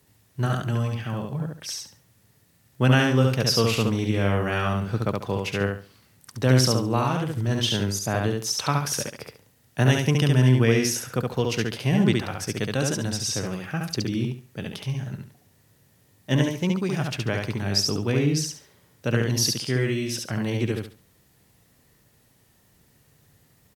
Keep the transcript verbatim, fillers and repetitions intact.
not knowing how it works. When I look at social media around hookup culture, there's a lot of mentions that it's toxic. And I think in many ways, hookup culture can be toxic. It doesn't necessarily have to be, but it can. And I think we have to recognize the ways that our insecurities, our negative